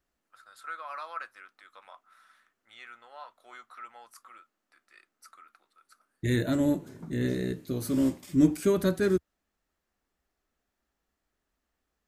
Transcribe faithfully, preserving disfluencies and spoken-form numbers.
それが現れてるっていうか、まあ、見えるのはこういう車を作るって言って作るってことですかね。えーあの、えーっと、その目標を立てる